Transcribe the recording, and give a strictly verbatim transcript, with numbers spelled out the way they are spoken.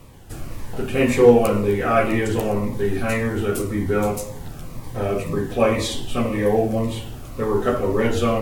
potential and the ideas on the hangars that would be built uh, to replace some of the old ones. There were a couple of red zone